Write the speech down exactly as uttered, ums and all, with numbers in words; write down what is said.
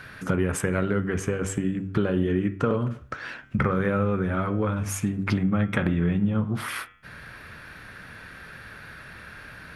Gustaría hacer algo que sea así, playerito, rodeado de agua, así, clima caribeño. Uf,